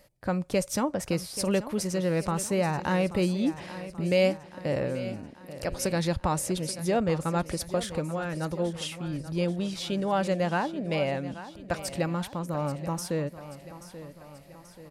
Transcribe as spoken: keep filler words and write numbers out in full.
comme question, parce que comme sur le coup, c'est ça, j'avais pensé à, à un pays, mais euh, après ça, quand j'ai repensé, je me suis dit, ah, mais vraiment plus proche que moi, un endroit où je suis bien, oui, chinois en général, mais euh, particulièrement, je pense, dans, dans ce...